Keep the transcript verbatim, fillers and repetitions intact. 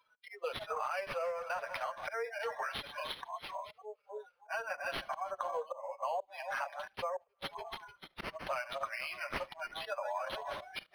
Listen, eyes are on that account very numerous in most hospitals, and in this article alone, all the inhabitants are sometimes green and sometimes yellow eyes.